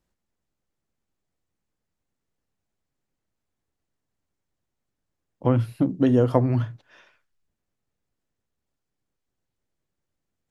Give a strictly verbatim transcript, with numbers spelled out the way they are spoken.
Ôi bây giờ không.